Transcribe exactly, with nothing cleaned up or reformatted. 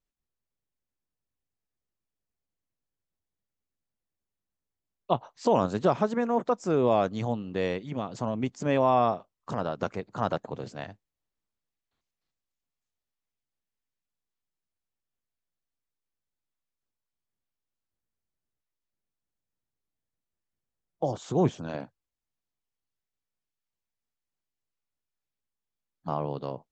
あ、そうなんですね。じゃあ、初めの二つは日本で、今、その三つ目はカナダだけ、カナダってことですね。あ、すごいですね。なるほど。